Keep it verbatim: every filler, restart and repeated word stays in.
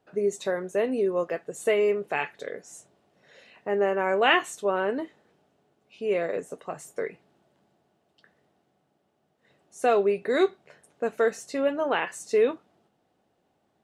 these terms in, you will get the same factors. And then our last one here is a plus three. So we group the first two and the last two.